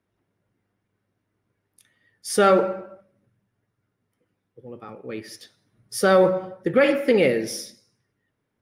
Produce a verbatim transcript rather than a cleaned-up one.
So, all about waste. So the great thing is,